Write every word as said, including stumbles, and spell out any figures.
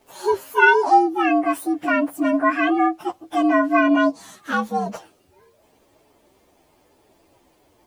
Hithau ei ddangos i blant mewn gwahanol ganolfannau hefyd.